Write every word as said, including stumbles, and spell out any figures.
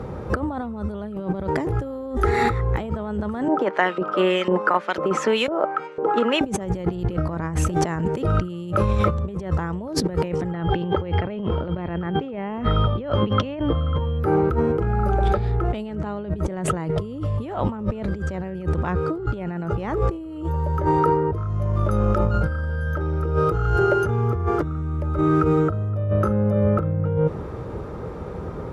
Assalamualaikum warahmatullahi wabarakatuh. Ayo teman-teman, kita bikin cover tisu yuk. Ini bisa jadi dekorasi cantik di meja tamu sebagai pendamping kue kering lebaran nanti ya. Yuk bikin. Pengen tahu lebih jelas lagi? Yuk mampir di channel YouTube aku, Diana Novianti.